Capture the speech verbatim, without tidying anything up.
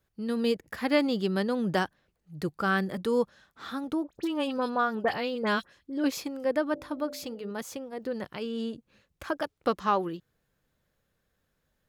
ꯅꯨꯃꯤꯠ ꯈꯔꯅꯤꯒꯤ ꯃꯅꯨꯡꯗ ꯗꯨꯀꯥꯟ ꯑꯗꯨ ꯍꯥꯡꯗꯣꯛꯇ꯭ꯔꯤꯉꯩ ꯃꯃꯥꯡꯗ ꯑꯩꯅ ꯂꯣꯏꯁꯤꯟꯒꯗꯕ ꯊꯕꯛꯁꯤꯡꯒꯤ ꯃꯁꯤꯡ ꯑꯗꯨꯅ ꯑꯩ ꯊꯀꯠꯄ ꯐꯥꯎꯔꯤ꯫